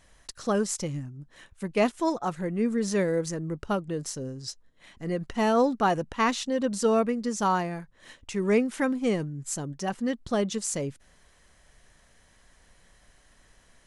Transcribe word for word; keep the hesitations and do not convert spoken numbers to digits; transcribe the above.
close to him, forgetful of her new reserves and repugnances, and impelled by the passionate, absorbing desire to wring from him some definite pledge of safety.